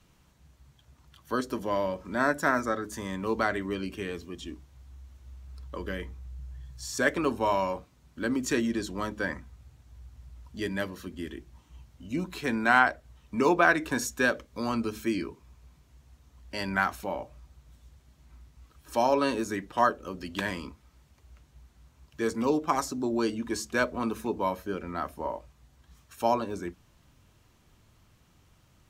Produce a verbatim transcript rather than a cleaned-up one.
First of all, nine times out of ten, nobody really cares with you. Okay? Second of all, let me tell you this one thing. You'll never forget it. You cannot, nobody can step on the field and not fall. Falling is a part of the game. There's no possible way you can step on the football field and not fall. Falling is a